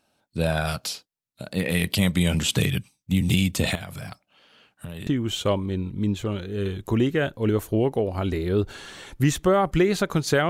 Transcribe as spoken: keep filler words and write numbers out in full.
that uh, it, it can't be understated. You need to have that. Right? Det er jo som min, min øh, kollega Oliver Fruergaard har lavet. Vi spørger blæser konservative